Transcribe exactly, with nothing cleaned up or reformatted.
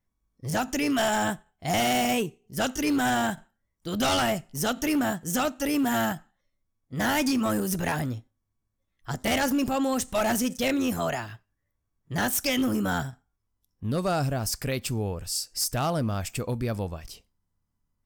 Zotri ma! Hej, zotri ma! Tu dole, zotri ma, zotri ma! Nájdi moju zbraň. A teraz mi pomôž poraziť Temnihora. Naskenuj ma. Nová hra Scratch Wars. Stále máš čo objavovať.